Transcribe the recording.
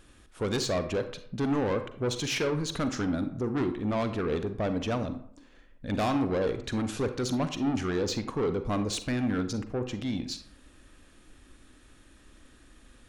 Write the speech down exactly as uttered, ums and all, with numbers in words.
For this object, De Noort was to show his countrymen the route inaugurated by Magellan, and on the way to inflict as much injury as he could upon the Spaniards and Portuguese.